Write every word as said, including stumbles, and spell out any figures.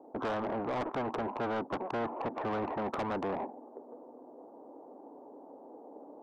game is often considered the first situation comedy.